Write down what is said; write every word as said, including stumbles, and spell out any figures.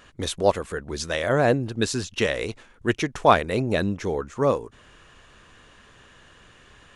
Miss Waterford was there, and Missus J, Richard Twining, and George Road.